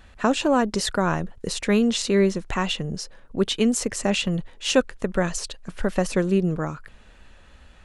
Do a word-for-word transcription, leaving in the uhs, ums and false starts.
How shall I describe the strange series of passions which in succession shook the breast of Professor Liedenbrock?